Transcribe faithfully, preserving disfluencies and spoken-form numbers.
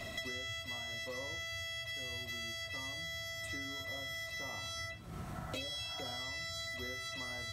with my bow till we come to a stop. Down with my